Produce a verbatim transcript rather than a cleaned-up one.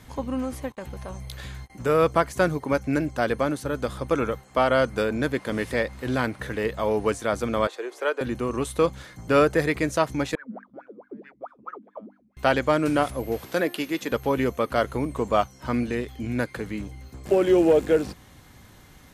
خبرونو سره کوتا د پاکستان حکومت نن طالبانو سره د خبرو لپاره د نوې کمیټې اعلان کړی او وزیر اعظم نواز شریف سره د لیدو وروسته د تحریک انصاف مشر طالبانو نه غوښتنه کیږي چې د پولیو په کارکونکو به حمله نه کوي. پولیو ورکرز